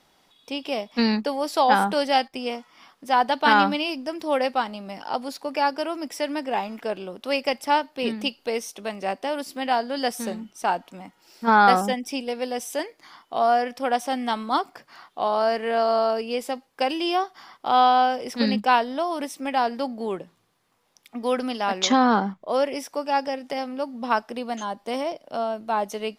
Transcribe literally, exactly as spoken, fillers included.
ठीक है, हम्म। तो वो हाँ। सॉफ्ट हो जाती है। ज्यादा पानी हाँ। में नहीं, एकदम थोड़े पानी में। अब उसको क्या करो, मिक्सर में ग्राइंड कर लो, तो एक अच्छा पे, हम्म। थिक पेस्ट बन जाता है। और उसमें डाल दो लहसुन हम्म। साथ में, हाँ। लहसुन, छीले हुए लहसुन, और थोड़ा सा नमक, और अ, ये सब कर लिया। अ, इसको हम्म। निकाल लो और इसमें डाल दो गुड़, गुड़ मिला लो। अच्छा। और इसको क्या करते हैं हम लोग, भाकरी बनाते हैं अ, बाजरे